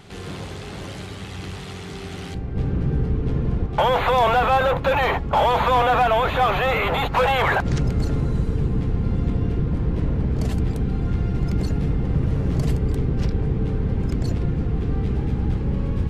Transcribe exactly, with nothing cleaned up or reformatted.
Renfort naval obtenu. Renfort naval rechargé et disponible.